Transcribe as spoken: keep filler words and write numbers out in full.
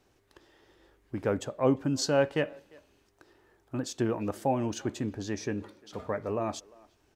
We go to open circuit, and let's do it on the final switching position. Let's operate the last